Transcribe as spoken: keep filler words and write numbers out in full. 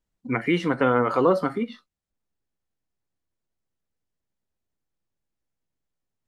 مفيش مت... خلاص مفيش.